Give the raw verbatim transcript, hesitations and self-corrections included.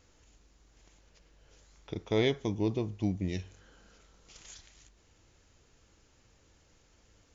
какая погода в дубне